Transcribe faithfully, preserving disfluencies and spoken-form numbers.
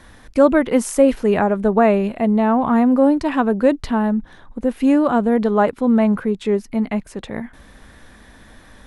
Gilbert is safely out of the way, and now I am going to have a good time with a few other delightful men creatures in Exeter.